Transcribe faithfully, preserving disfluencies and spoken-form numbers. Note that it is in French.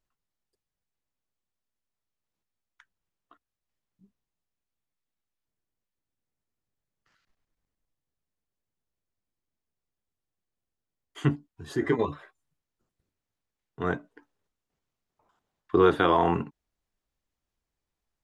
C'est que moi. Ouais. Faudrait faire un,